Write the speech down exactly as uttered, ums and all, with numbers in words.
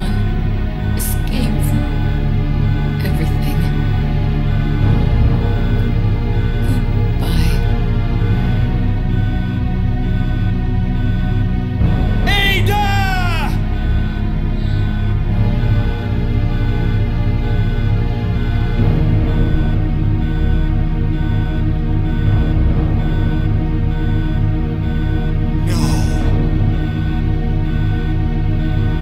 escape from everything. Goodbye. Ada!